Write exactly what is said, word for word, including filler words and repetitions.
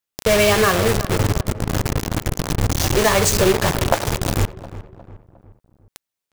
தேவையான அளவு இதை அடிச்சுக்கணும்.